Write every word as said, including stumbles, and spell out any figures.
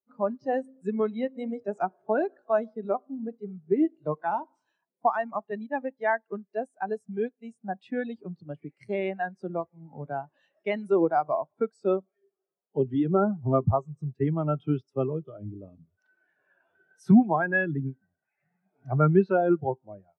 Contest simuliert nämlich das erfolgreiche Locken mit dem Wildlocker, vor allem auf der Niederwildjagd, und das alles möglichst natürlich, um zum Beispiel Krähen anzulocken oder Gänse oder aber auch Füchse. Und wie immer haben wir passend zum Thema natürlich zwei Leute eingeladen. Zu meiner Linken haben wir Michael Brockmeier.